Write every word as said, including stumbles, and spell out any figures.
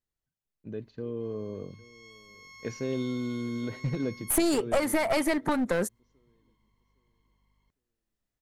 De hecho, es el lo chistoso Sí, de ese es el punto.